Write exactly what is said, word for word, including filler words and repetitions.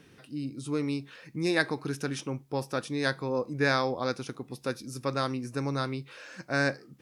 i złymi, nie jako krystaliczną postać, nie jako ideał, ale też jako postać z wadami, z demonami.